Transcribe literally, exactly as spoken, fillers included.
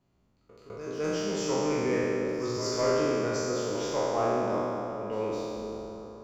But the tension was strongly there, was discouraging investors from stockpiling dollars.